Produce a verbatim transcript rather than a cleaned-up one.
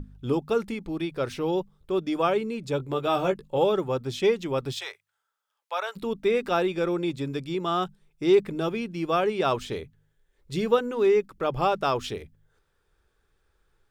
લોકલથી પૂરી કરશો તો દિવાળીની ઝગમગાહટ ઓર વધશે જ વધશે, પરંતુ તે કારીગરોની જિંદગીમાં એક નવી દિવાળી આવશે, જીવનનું એક પ્રભાત આવશે.